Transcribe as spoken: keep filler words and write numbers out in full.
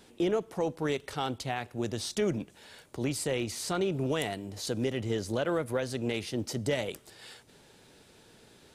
inappropriate contact with a student. Police say Sonny Nguyen submitted his letter of resignation today.